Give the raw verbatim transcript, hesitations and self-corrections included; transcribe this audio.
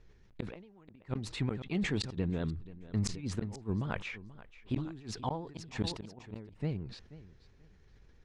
If anyone becomes too much interested in them and sees them overmuch, he loses all interest in ordinary things.